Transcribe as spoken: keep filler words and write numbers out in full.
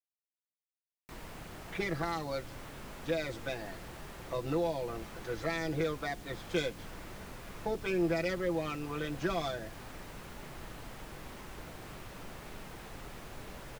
Pete Howard's Jazz Band of New Orleans to Zion Hill Baptist Church, hoping that everyone will enjoy